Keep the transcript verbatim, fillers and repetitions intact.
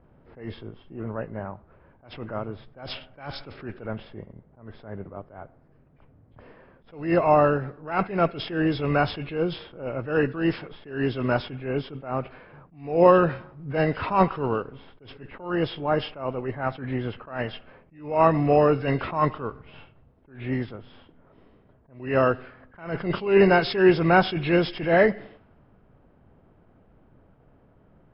faces, even right now. That's what God is, that's, that's the fruit that I'm seeing. I'm excited about that. So we are wrapping up a series of messages, a very brief series of messages about more than conquerors, this victorious lifestyle that we have through Jesus Christ. You are more than conquerors through Jesus. And we are kind of concluding that series of messages today.